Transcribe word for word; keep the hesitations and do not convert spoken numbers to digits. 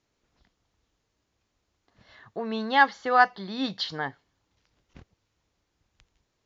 у меня все отлично